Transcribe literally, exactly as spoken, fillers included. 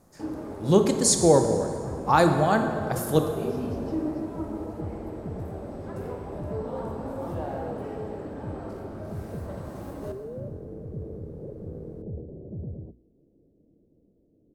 Look at the scoreboard. I won, I flipped.